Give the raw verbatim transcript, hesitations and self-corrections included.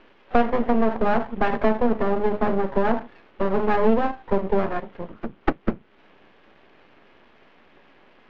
parte izandakoak, barkatu eta ondo izandakoak, egon badira kontuan hartu.